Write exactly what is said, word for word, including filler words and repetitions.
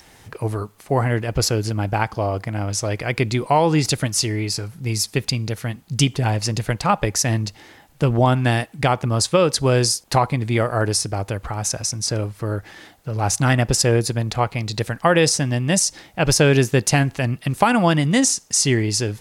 over four hundred episodes in my backlog. And I was like, I could do all these different series of these fifteen different deep dives in different topics. And the one that got the most votes was talking to V R artists about their process. And so for the last nine episodes, I've been talking to different artists. And then this episode is the tenth and, and final one in this series of